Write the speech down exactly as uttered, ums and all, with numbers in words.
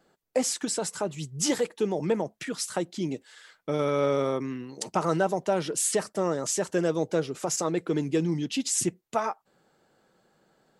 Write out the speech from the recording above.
Est-ce que ça se traduit directement, même en pur striking, euh, par un avantage certain et un certain avantage face à un mec comme Ngannou ou Miocic? C'est pas